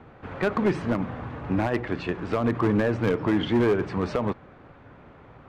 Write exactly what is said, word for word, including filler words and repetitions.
Kako biste nam najkraće, za one koji ne znaju, koji žive recimo samo